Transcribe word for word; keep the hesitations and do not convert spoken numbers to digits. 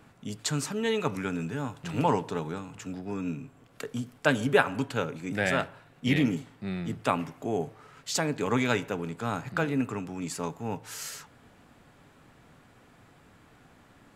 이천삼 년인가 물렸는데요. 정말 음. 없더라고요. 중국은 일단 입에 안 붙어요. 이게 네. 이름이 예. 음. 입도 안 붙고 시장에 또 여러 개가 있다 보니까 헷갈리는 그런 부분이 있어갖고